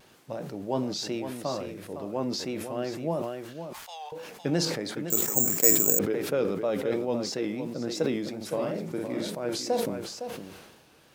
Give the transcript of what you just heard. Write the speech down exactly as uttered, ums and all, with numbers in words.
like the one C five or the one C five one. In this case, we've just complicated it a bit further by going one C, and instead of using five, we've used five seven.